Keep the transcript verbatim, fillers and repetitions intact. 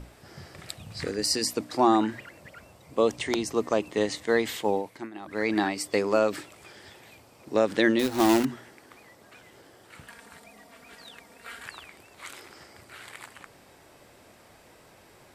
So this is the plum. Both trees look like this, very full, coming out very nice. They love, love their new home.